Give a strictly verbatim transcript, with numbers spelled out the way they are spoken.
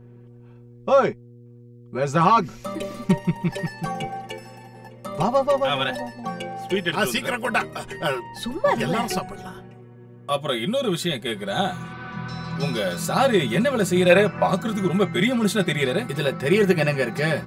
Hey, where's the hug? Va va va va. Sweet எடுத்து. ஆ சீக்கிரம் கொண்டா. சும்மா எல்லாரும் சாப்பிடலாம். அப்புறம் இன்னொரு விஷயம் கேக்குறேன். உங்க சாரு என்ன வேலை செய்யறாரு? பாக்குறதுக்கு ரொம்ப பெரிய மனுஷனா தெரியறாரு. இதுல தெரியறதுக்கு என்னங்க இருக்கு?